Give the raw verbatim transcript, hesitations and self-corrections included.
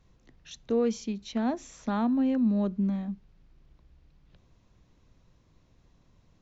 что сейчас самое модное